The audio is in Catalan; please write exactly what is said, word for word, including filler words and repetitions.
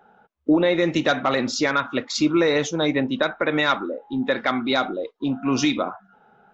Una identitat valenciana flexible és una identitat permeable, intercanviable, inclusiva.